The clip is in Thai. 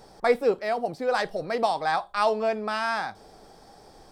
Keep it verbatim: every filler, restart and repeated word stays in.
ไปสืบเอลผมชื่ออะไรผมไม่บอกแล้วเอาเงินมา